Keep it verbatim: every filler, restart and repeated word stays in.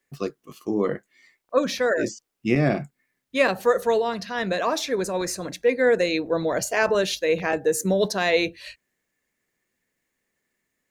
conflict before. Oh, sure. It's, yeah. Yeah, for, for a long time. But Austria was always so much bigger. They were more established. They had this multi